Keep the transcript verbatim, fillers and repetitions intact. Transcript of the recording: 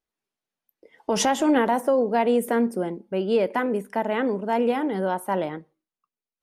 Osasun arazo ugari izan zuen, begietan, bizkarrean, urdailean edo azalean.